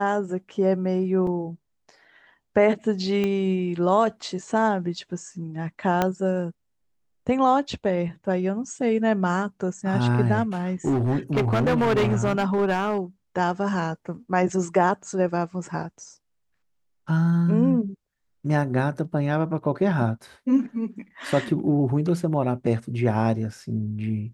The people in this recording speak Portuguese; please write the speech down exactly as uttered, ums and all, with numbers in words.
casa que é meio perto de lote, sabe? Tipo assim, a casa tem lote perto, aí eu não sei, né? Mato, assim, acho que dá Ai, o mais. ruim, o Porque quando eu ruim de morei em lá. zona rural, dava rato, mas os gatos levavam os ratos. Ah, Hum. minha gata apanhava para qualquer rato. Só que o ruim de você morar perto de área, assim, de,